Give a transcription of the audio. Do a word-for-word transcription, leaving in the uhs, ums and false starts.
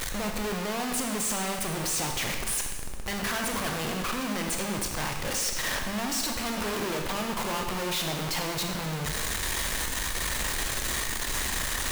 that the advance in the science of obstetrics, and consequently improvements in its practice, must depend greatly upon the cooperation of intelligent women.